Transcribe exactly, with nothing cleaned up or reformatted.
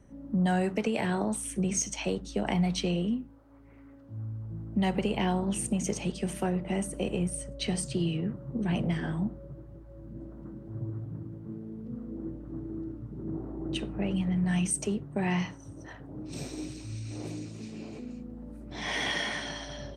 Nobody else needs to take your energy. Nobody else needs to take your focus. It is just you right now. Drawing in a nice deep breath.